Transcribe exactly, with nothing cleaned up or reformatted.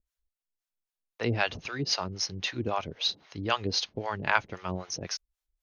They had three sons and two daughters, the youngest born after Melon's execution.